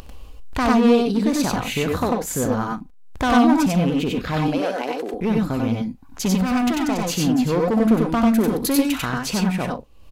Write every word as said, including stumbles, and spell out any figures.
大约一个小时后死亡。到目前为止还没有逮捕任何人，警方正在请求公众帮助追查枪手。